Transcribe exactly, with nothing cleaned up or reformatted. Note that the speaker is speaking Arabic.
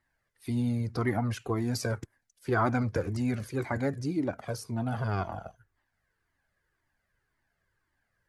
في طريقة مش كويسة، في عدم تقدير، في الحاجات دي لا، حاسس ان انا